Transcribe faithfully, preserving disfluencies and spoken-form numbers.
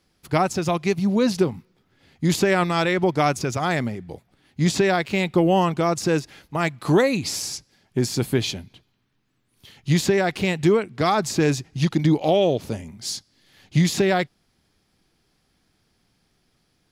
If God says, I'll give you wisdom. You say, I'm not able. God says, I am able. You say, I can't go on. God says, my grace is sufficient. You say, I can't do it. God says, you can do all things. You say, I